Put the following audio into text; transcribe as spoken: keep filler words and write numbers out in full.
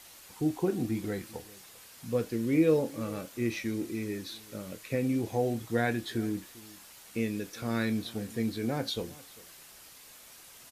Who couldn't be grateful? But the real uh, issue is, uh, can you hold gratitude in the times when things are not so